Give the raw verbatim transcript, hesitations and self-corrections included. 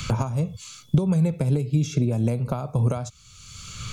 रहा है। दो महीने पहले ही श्री अलैंका बहुराष्ट्रीय